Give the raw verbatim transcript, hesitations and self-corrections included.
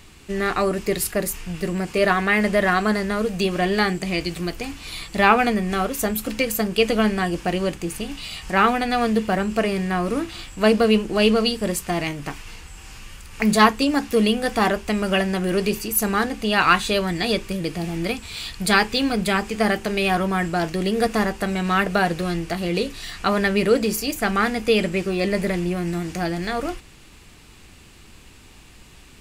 ಅವರು ತಿರಸ್ಕರಿಸಿದ್ರು, ಮತ್ತು ರಾಮಾಯಣದ ರಾಮನನ್ನು ಅವರು ದೇವರಲ್ಲ ಅಂತ ಹೇಳಿದ್ರು, ಮತ್ತು ರಾವಣನನ್ನು ಅವರು ಸಾಂಸ್ಕೃತಿಕ ಸಂಕೇತಗಳನ್ನಾಗಿ ಪರಿವರ್ತಿಸಿ ರಾವಣನ ಒಂದು ಪರಂಪರೆಯನ್ನು ಅವರು ವೈಭವಿ ವೈಭವೀಕರಿಸ್ತಾರೆ ಅಂತ. ಜಾತಿ ಮತ್ತು ಲಿಂಗ ತಾರತಮ್ಯಗಳನ್ನು ವಿರೋಧಿಸಿ ಸಮಾನತೆಯ ಆಶಯವನ್ನು ಎತ್ತಿ ಹಿಡಿತಾರೆ. ಅಂದರೆ ಜಾತಿ ಮತ್ತು ಜಾತಿ ತಾರತಮ್ಯ ಯಾರು ಮಾಡಬಾರ್ದು, ಲಿಂಗ ತಾರತಮ್ಯ ಮಾಡಬಾರ್ದು ಅಂತ ಹೇಳಿ ಅವನ್ನ ವಿರೋಧಿಸಿ ಸಮಾನತೆ ಇರಬೇಕು ಎಲ್ಲದರಲ್ಲಿಯೂ ಅನ್ನುವಂಥದ್ದನ್ನು ಅವರು